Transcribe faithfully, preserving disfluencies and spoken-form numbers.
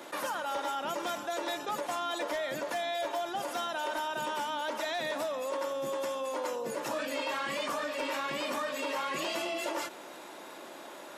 सारा रारा मदन गोपाल खेलते बोलो सारा रारा जय हो। होली आई होली आई होली आई।